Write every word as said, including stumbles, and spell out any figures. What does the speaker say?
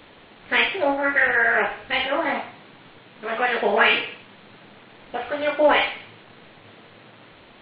Найду, найду, найду, найду, найду, найду, найду,